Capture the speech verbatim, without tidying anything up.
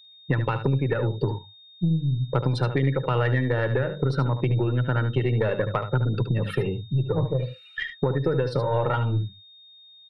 yang patung tidak utuh. Hmm. Patung satu ini kepalanya nggak ada, terus sama pinggulnya kanan kiri nggak ada, patah, bentuknya V gitu. Okay. Waktu itu ada seorang